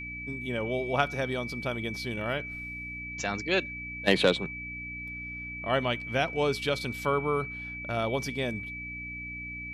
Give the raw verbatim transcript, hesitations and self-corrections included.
you know, we'll we'll have to have you on sometime again soon. All right. Sounds good. Thanks, Justin. All right, Mike. That was Justin Ferber. Uh, once again,